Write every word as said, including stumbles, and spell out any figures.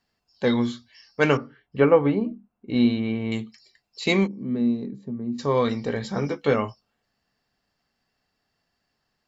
¿Te gus- Bueno, yo lo vi y sí me, se me hizo interesante, pero